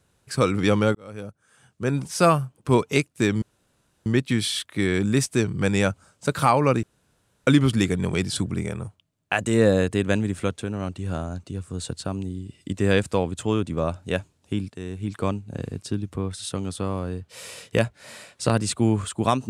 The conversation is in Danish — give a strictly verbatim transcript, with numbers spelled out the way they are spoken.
vi har med at gøre her. Men så på ægte midtjysk liste-manér, så kravler de, og lige pludselig ligger de nummer et i Superligaen nu. Ja, det er, det er et vanvittigt flot turnaround, de har, de har fået sat sammen i, i det her efterår. Vi troede jo, de var ja, helt, helt gone uh, tidligt på sæsonen, og så, uh, ja, så har de sgu, sgu ramt